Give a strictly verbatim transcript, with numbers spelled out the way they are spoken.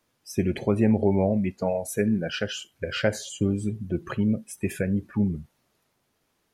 C'est le troisième roman mettant en scène la chasseuse de primes Stéphanie Plum.